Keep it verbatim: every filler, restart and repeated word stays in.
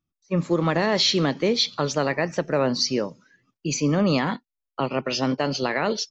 S'informarà així mateix als delegats de prevenció i, si no n'hi ha, als representants legals